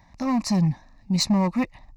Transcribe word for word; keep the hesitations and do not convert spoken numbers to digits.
Thornton, Miss Margaret.